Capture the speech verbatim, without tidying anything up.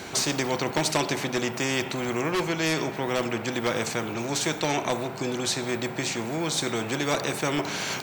Merci de votre constante fidélité et toujours renouvelée au programme de Djoliba F M. Nous vous souhaitons à vous que nous recevez depuis chez vous sur Djoliba F M.